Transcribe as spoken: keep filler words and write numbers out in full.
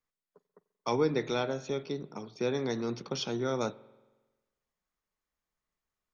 Hauen deklarazioekin auziaren gainontzeko saioak datoz.